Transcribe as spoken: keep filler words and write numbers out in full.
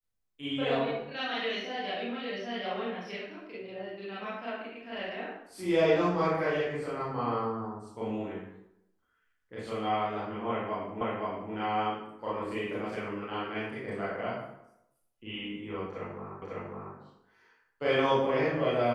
Y Pero aún, la mayonesa de allá, vi mayonesa de allá buena, ¿cierto? Que era de una marca típica de allá. sí hay dos marcas ya que son las más comunes, que son la- las mejores, vamos. Una conocida internacionalmente, que es la Kraft, y, y otra más, otra más. Pero, por ejemplo, la